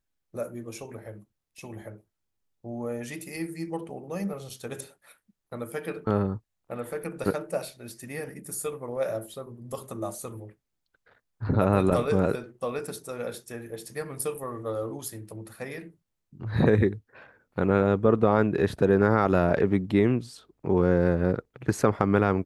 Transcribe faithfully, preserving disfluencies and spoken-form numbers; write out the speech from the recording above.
لا بيبقى شغل حلو، شغل حلو. وجي تي اي في برضه اونلاين انا اشتريتها. انا فاكر اه. انا فاكر دخلت عشان اشتريها لقيت السيرفر واقع بسبب الضغط اللي على السيرفر. آه، لا اضطريت ما اضطريت اشتري اشتري اشتريها من سيرفر روسي، انت متخيل؟ انا برضو عندي اشتريناها على ايبك جيمز ولسه محملها